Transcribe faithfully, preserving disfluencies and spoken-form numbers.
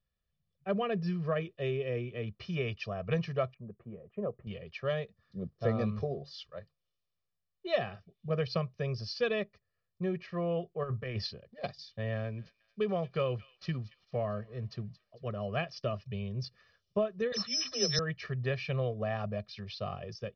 I wanted to write a, a, a pH lab, an introduction to pH. You know pH, right? Thing um, in pools, right? Yeah, whether something's acidic, neutral, or basic. Yes. And we won't go too far into what all that stuff means, but there's usually a very traditional lab exercise that